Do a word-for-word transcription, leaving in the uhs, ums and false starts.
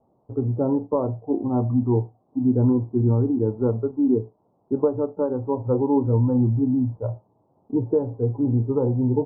Capitano il parco, un abito tipicamente primaverile, azzardo a dire, che vai a saltare la sua fragorosa o meglio bellezza in testa e quindi in totale quindi